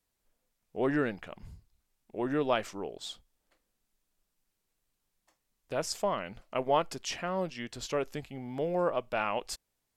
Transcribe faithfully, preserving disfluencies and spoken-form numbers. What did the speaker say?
or your income, or your life rules. That's fine. I want to challenge you to start thinking more about